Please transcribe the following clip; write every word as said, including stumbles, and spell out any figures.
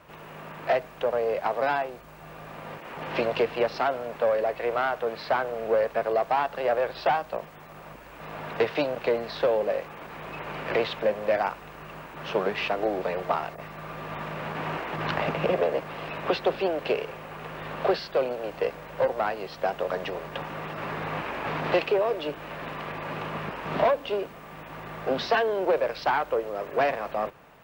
Ettore avrai, finché fia santo e lacrimato il sangue per la patria versato, e finché il sole risplenderà sulle sciagure umane. Ebbene, questo finché, questo limite ormai è stato raggiunto. Perché oggi, oggi un sangue versato in una guerra